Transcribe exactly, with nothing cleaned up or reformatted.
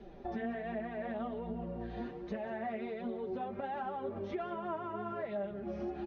Tell tales about giants.